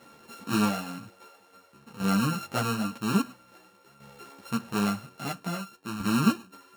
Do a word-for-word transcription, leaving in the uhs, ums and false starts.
Iya. Ulangi sekali lagi. Setelah atas kiri,